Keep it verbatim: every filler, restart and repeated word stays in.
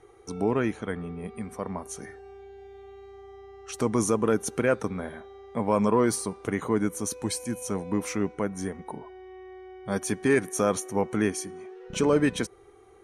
сбора и хранения информации. Чтобы забрать спрятанное, Ван Ройсу приходится спуститься в бывшую подземку. А теперь царство плесени. Человечество